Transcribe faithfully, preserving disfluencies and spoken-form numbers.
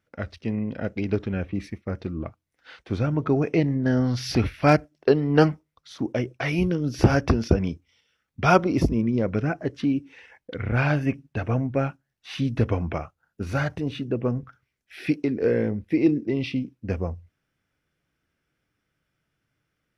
a cikin aqidatuna fi sifatillah. To za mu ga wa'annan sifat ɗin nan su ai ainin zatinsa ne, babu isniniya, ba za a ce razik daban ba shi daban ba, zatin shi daban, fi'il fi'il ɗin shi daban.